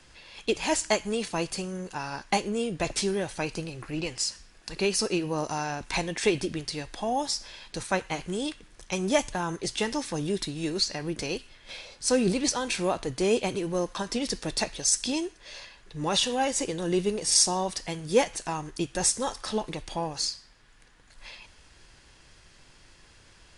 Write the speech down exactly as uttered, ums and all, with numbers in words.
It has acne fighting, uh, acne bacteria fighting ingredients. Okay, so it will uh, penetrate deep into your pores to fight acne, and yet um, it's gentle for you to use every day. So you leave this on throughout the day, and it will continue to protect your skin, to moisturize it, you know, leaving it soft, and yet um, it does not clog your pores.